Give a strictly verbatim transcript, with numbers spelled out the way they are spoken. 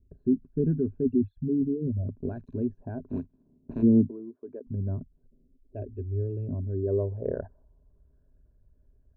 The suit fitted her figure smoothly, and her black lace hat with pale blue forget-me-nots sat demurely on her yellow hair.